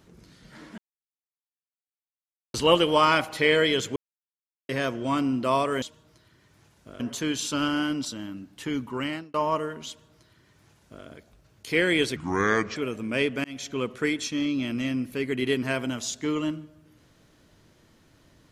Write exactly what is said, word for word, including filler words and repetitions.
His lovely wife, Terry, is with They have one daughter and two sons and two granddaughters. Uh, Carrie is a graduate of the Maybank School of Preaching and then figured he didn't have enough schooling.